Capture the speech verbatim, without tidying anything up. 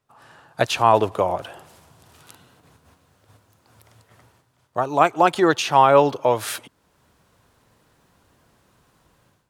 a child of God. Right? Like, like you're a child of